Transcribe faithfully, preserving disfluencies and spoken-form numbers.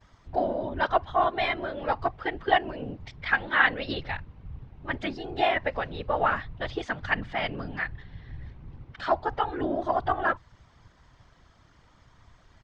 กูแล้วก็พ่อแม่มึงแล้วก็เพื่อนเพื่อนมึงทั้งงานไว้อีกอ่ะมันจะยิ่งแย่ไปกว่านี้ปะวะแล้วที่สำคัญแฟนมึงอ่ะเขาก็ต้องรู้เขาก็ต้องรับ